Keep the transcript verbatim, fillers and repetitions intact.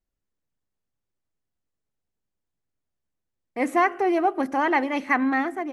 Exacto, llevo pues toda la vida y jamás había